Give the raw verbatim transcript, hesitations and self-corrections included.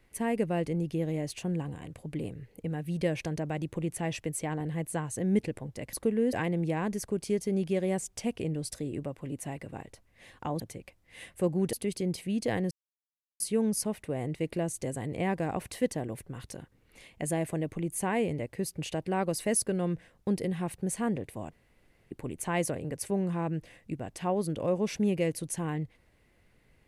Polizeigewalt in Nigeria ist schon lange ein Problem. Immer wieder stand dabei die Polizeispezialeinheit SARS im Mittelpunkt der Gelöst. In einem Jahr diskutierte Nigerias Tech-Industrie über Polizeigewalt. Außerdem vor gut durch den Tweet eines jungen Softwareentwicklers, der seinen Ärger auf Twitter Luft machte. Er sei von der Polizei in der Küstenstadt Lagos festgenommen und in Haft misshandelt worden. Die Polizei soll ihn gezwungen haben, über tausend Euro Schmiergeld zu zahlen.